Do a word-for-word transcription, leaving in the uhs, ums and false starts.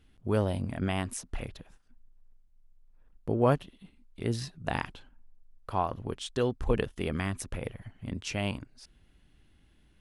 willing emancipateth. But what is that called which still putteth the emancipator in chains?